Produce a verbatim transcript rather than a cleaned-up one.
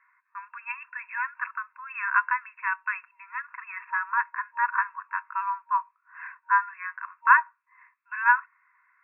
mempunyai tujuan tertentu yang akan dicapai dengan kerjasama antar anggota kelompok. Lalu yang keempat, berlangsung